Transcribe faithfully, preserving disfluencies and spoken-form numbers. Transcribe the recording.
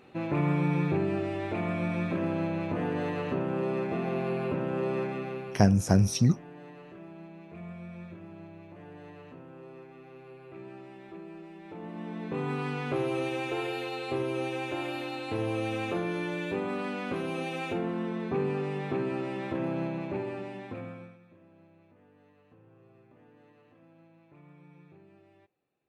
Cansancio.